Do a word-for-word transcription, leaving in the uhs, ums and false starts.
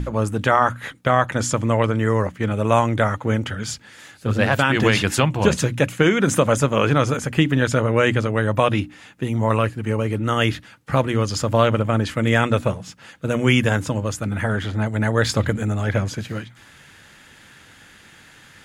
was the dark darkness of Northern Europe, you know, the long dark winters. So they had to be awake at some point. Just to get food and stuff, I suppose. You know, so, so keeping yourself awake as it were, your body being more likely to be awake at night probably was a survival advantage for Neanderthals. But then we then, some of us then inherited, and now we're stuck in, in the night owl situation.